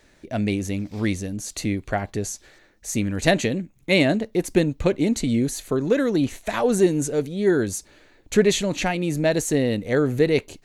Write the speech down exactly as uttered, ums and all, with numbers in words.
amazing reasons to practice semen retention, and it's been put into use for literally thousands of years. Traditional Chinese medicine, Ayurvedic